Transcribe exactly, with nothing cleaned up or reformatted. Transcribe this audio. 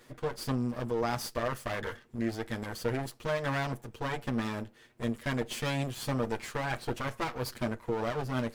He put some of the Last Starfighter music in there. So he was playing around with the play command and kind of changed some of the tracks, which I thought was kind of cool. That was unexpected.